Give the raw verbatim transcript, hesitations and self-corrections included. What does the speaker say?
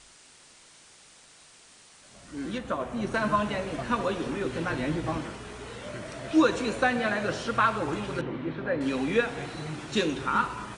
你找第三方鉴定，看我有没有跟他联系方式。过去三年来的十八个我用过的手机是在纽约警察